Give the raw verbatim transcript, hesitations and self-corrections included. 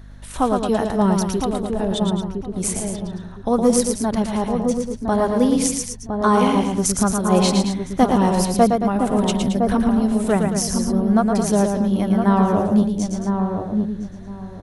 Followed your advice, beautiful Persian, he said. All this would not have happened, but at least I have this consolation, that I have spent my fortune in the company of friends who will not desert me in an hour of need.